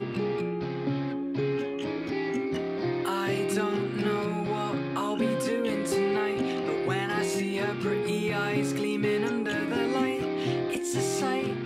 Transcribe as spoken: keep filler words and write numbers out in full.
I don't know what I'll be doing tonight, but when I see her pretty eyes gleaming under the light, it's a sight